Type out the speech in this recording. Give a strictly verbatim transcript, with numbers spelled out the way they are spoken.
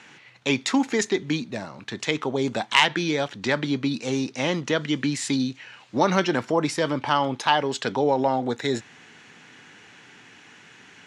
A two-fisted beatdown to take away the I B F, W B A, and W B C one forty-seven pound titles to go along with his